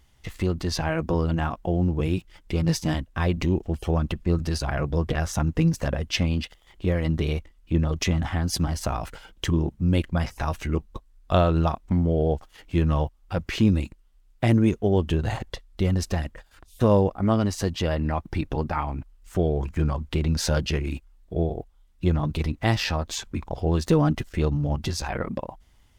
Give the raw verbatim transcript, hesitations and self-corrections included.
to feel desirable in our own way, to understand I do also want to feel desirable. There are some things that I change here and there, you know, to enhance myself, to make myself look a lot more, you know, appealing. And we all do that. Do you understand? So I'm not going to suggest knock people down for, you know, getting surgery or, you know, getting ass shots because they want to feel more desirable.